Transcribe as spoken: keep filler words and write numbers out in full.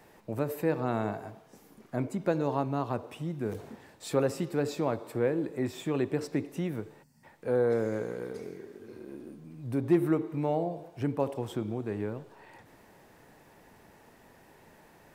On va faire un, un petit panorama rapide sur la situation actuelle et sur les perspectives euh, de développement, j'aime pas trop ce mot d'ailleurs.